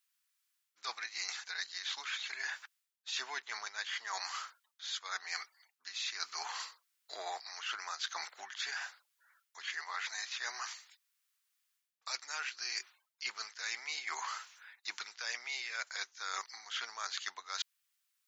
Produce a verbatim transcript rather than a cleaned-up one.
Добрый день, дорогие слушатели. Сегодня мы начнем с вами беседу о мусульманском культе. Очень важная тема. Однажды Ибн Таймию, Ибн Таймия – это мусульманский богослов,